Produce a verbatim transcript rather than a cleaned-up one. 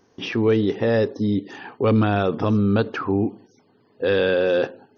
شويهات وما ضمته